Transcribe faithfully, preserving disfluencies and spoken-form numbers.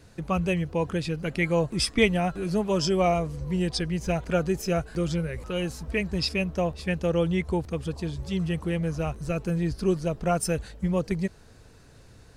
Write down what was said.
Pandemii po okresie takiego uśpienia znów ożyła w gminie Trzebnica tradycja dożynek. To jest piękne święto, święto rolników. To przecież im dziękujemy za, za ten trud, za pracę, mimo tych nie